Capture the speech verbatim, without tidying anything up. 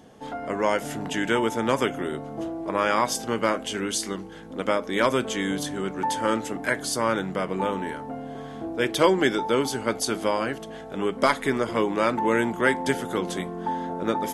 arrived from Judah with another group, and I asked them about Jerusalem and about the other Jews who had returned from exile in Babylonia. They told me that those who had survived and were back in the homeland were in great difficulty, and that the